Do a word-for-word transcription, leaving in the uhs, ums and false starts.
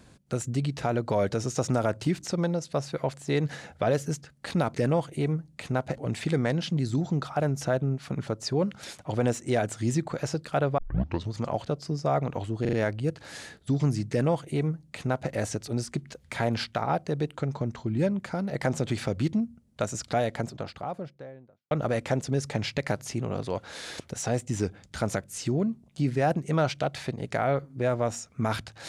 das digitale Gold. Das ist das Narrativ zumindest, was wir oft sehen, weil es ist knapp, dennoch eben knapp. Und viele Menschen, die suchen gerade in Zeiten von Inflation, auch wenn es eher als Risikoasset gerade war, das muss man auch dazu sagen und auch so reagiert, suchen sie dennoch eben knappe Assets. Und es gibt keinen Staat, der Bitcoin kontrollieren kann. Er kann es natürlich verbieten. Das ist klar, er kann es unter Strafe stellen, aber er kann zumindest keinen Stecker ziehen oder so. Das heißt, diese Transaktionen, die werden immer stattfinden, egal wer was macht.